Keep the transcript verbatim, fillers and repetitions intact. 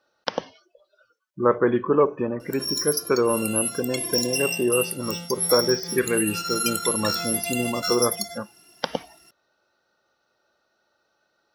La película obtiene críticas predominantemente negativas en los portales y revistas de información cinematográfica.